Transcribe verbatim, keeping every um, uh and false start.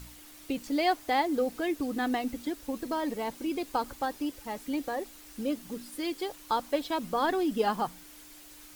पिछले हफ्तै local tournament च फुटबाल रैफरी दे पक्खपाती फैसलें पर में गुस्से च आपे शा बाह्‌र होई गेआ हा।